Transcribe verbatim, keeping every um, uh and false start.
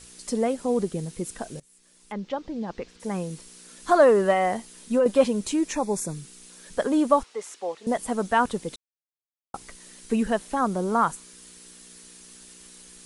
to lay hold again of his cutlass, and jumping up exclaimed, "Hullo there! You are getting too troublesome. But leave off this sport, and let's have a bout of it, for you have found the last